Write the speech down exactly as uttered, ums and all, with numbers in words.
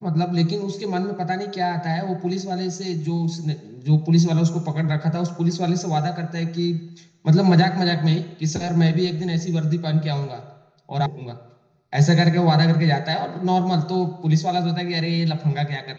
मतलब लेकिन उसके मन में पता नहीं क्या आता है, वो पुलिस वाले से जो जो पुलिस वाला उसको पकड़ रखा था, उस पुलिस वाले से वादा करता है कि मतलब मजाक मजाक में कि सर मैं भी एक दिन ऐसी वर्दी पहन के आऊंगा और आऊंगा, ऐसा करके वो वादा करके जाता है। और नॉर्मल तो पुलिस वाला सोचता है कि अरे ये लफंगा क्या कर